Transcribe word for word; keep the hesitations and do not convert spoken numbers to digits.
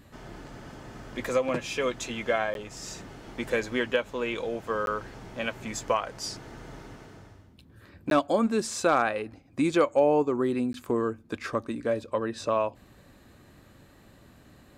because I want to show it to you guys, because we are definitely over in a few spots. Now on this side, these are all the ratings for the truck that you guys already saw.